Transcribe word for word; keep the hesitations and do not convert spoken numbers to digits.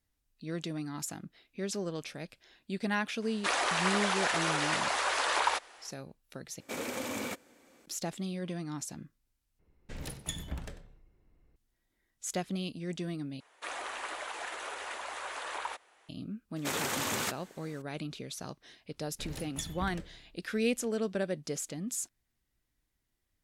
You're doing awesome. Here's a little trick. You can actually use your own name. So, for example, Stephanie, you're doing awesome. Stephanie, you're doing amazing. When you're talking to yourself or you're writing to yourself, it does two things. One, it creates a little bit of a distance.